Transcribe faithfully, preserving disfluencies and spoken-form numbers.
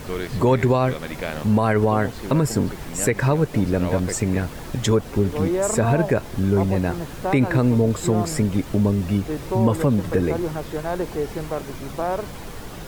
ꯒꯣꯗꯋꯥꯔ, ꯃꯥꯔꯋꯥꯔ ꯑꯃꯁꯨꯡ ꯁꯦꯈꯥꯋꯇꯤ ꯂꯝꯗꯝꯁꯤꯡꯅ ꯖꯣꯙꯄꯨꯔꯒꯤ ꯁꯍꯔꯒ ꯂꯣꯏꯅꯅ ꯇꯤꯡꯈꯪ ꯃꯣꯡꯁꯣꯡꯁꯤꯡꯒꯤ ꯎꯃꯪꯒꯤ ꯃꯐꯝꯗꯨꯗ ꯂꯩ꯫